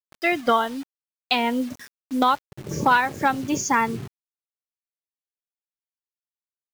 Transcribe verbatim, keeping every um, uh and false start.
after dawn, and not far from the sand